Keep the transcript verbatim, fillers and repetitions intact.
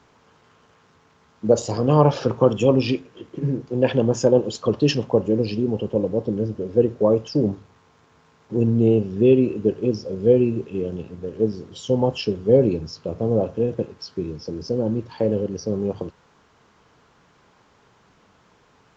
بس هنعرف في الكارديولوجي ان احنا مثلا auscultation of cardiology دي متطلبات ان لازم تبقى very quiet room، وان very there is a very يعني there is so much variance بتعتمد على clinical experience. اللي سمع مية حالة غير اللي سمع مية وخمسين.